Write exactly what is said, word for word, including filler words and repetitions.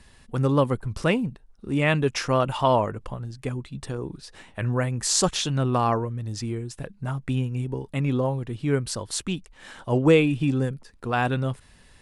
When the lover complained, Leander trod hard upon his gouty toes, and rang such an alarum in his ears that, not being able any longer to hear himself speak, away he limped, glad enough